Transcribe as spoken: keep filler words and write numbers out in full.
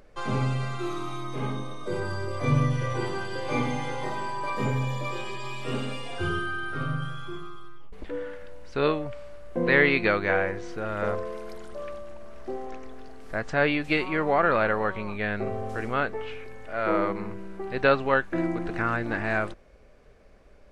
So, there you go, guys. Uh, that's how you get your water lighter working again, pretty much. Um, it does work with the kind that have